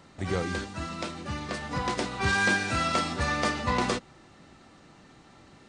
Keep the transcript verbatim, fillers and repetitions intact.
دریایی